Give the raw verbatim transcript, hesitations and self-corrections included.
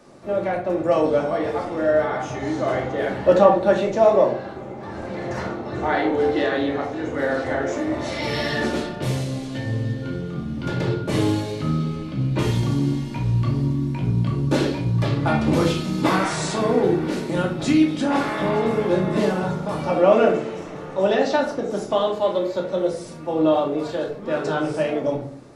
因為隔咁 broke 嘅，可以 upgrade 下選佢嘅。我頭頭先做過。I would yeah, you have to wear a pair of shoes. I pushed my soul in a deep dark hole and then I thought. Ta bra. Och det känns inte span för dem så kunna spola ni så det är en fan igång.